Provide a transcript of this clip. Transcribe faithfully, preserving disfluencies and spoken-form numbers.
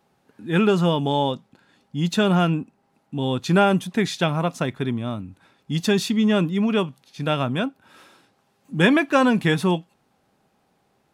예를 들어서 뭐 이천 한 뭐 지난 주택시장 하락 사이클이면 이천십이 년 이 무렵 지나가면 매매가는 계속